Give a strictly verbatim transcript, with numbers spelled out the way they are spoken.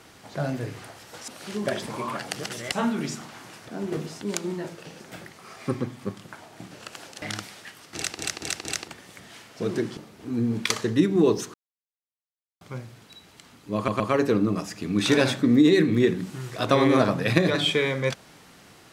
사람들이 가시게 가는데. 산두리산. 산두리산.みんな。こうやって、うん、こうやってリブを作る。分かれてるのが好き。虫らしく見える見える、頭の中で。